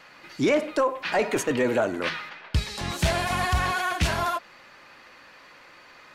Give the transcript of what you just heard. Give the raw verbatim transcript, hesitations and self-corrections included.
Y esto hay que celebrarlo.